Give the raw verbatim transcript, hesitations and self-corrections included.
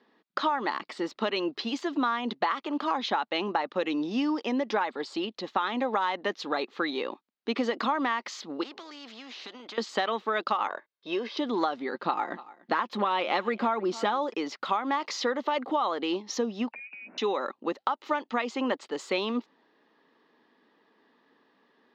CarMax is putting peace of mind back in car shopping by putting you in the driver's seat to find a ride that's right for you. Because at CarMax, we believe you shouldn't just settle for a car. You should love your car. That's why every car we sell is CarMax certified quality, so you can sure with upfront pricing that's the same